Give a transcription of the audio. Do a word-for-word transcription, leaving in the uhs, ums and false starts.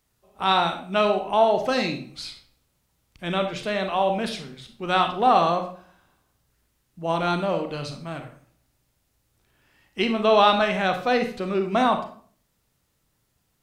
I know all things and understand all mysteries. Without love, what I know doesn't matter. Even though I may have faith to move mountains,